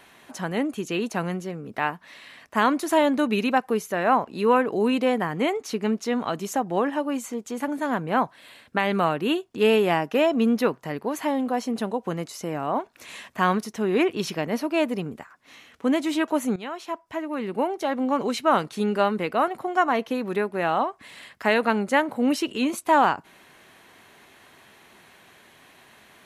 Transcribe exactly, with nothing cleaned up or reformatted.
저는 디제이 정은지입니다. 다음 주 사연도 미리 받고 있어요. 이월 오일에 나는 지금쯤 어디서 뭘 하고 있을지 상상하며 말머리 예약의 민족 달고 사연과 신청곡 보내주세요. 다음 주 토요일 이 시간에 소개해드립니다. 보내주실 곳은요. 샵 팔구일공, 짧은 건 오십 원, 긴 건 백 원, 콩과 마이케이 무료고요. 가요광장 공식 인스타와